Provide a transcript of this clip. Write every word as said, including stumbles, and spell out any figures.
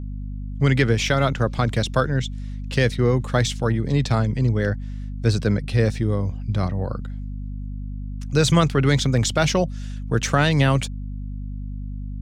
I want to give a shout out to our podcast partners, K F U O, Christ for You, anytime, anywhere. Visit them at k f u o dot org. This month, we're doing something special. We're trying out